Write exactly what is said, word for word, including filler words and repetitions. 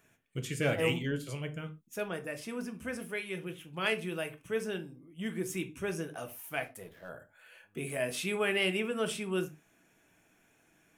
What'd she say, like and, eight years or something like that? Something like that. She was in prison for eight years, which, mind you, like prison, you could see prison affected her. Because she went in, even though she was